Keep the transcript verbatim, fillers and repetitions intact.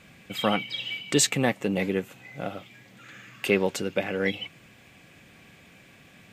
the front, disconnect the negative uh, cable to the battery.